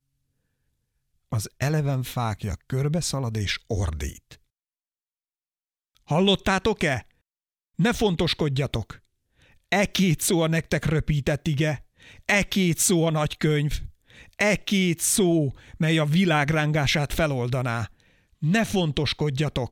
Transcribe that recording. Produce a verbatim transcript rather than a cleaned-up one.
Az eleven fákja körbeszalad és ordít. Hallottátok-e? Ne fontoskodjatok! E két szó a nektek röpített ige, e két szó a nagykönyv, e két szó, mely a világ rángását feloldaná. Ne fontoskodjatok!